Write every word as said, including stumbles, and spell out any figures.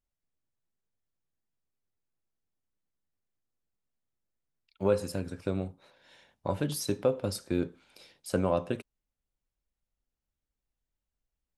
Ouais, c'est ça exactement. En fait, je sais pas parce que ça me rappelle